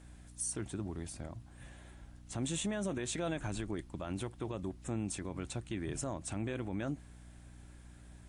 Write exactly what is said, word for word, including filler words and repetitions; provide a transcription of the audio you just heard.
있을지도 모르겠어요. 잠시 쉬면서 내 시간을 가지고 있고 만족도가 높은 직업을 찾기 위해서 장비를 보면